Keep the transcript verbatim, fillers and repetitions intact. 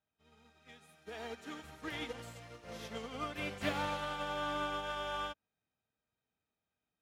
Is there to free us? Should he die?